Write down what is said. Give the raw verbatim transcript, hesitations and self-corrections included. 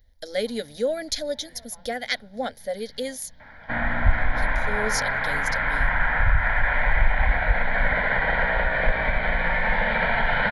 A lady of your intelligence must gather at once that it is... He paused and gazed at me.